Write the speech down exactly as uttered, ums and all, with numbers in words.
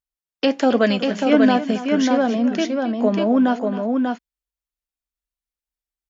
Esta urbanización nace exclusivamente como una como una